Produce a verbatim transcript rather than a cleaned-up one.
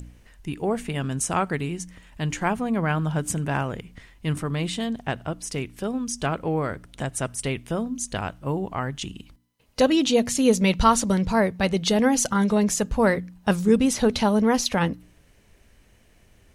the Orpheum in Saugerties, and traveling around the Hudson Valley. Information at upstate films dot org. That's upstate films dot org. W G X C is made possible in part by the generous ongoing support of Ruby's Hotel and Restaurant.